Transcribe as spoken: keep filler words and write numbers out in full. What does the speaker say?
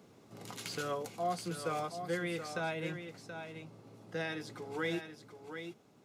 So awesome so, sauce, awesome very sauce, exciting. Very exciting. That is great. That is great.